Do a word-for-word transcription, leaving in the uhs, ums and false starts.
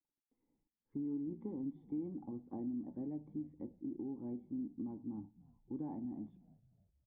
Rhyolithe entstehen aus einem relativ S i O-reichen Magma oder einer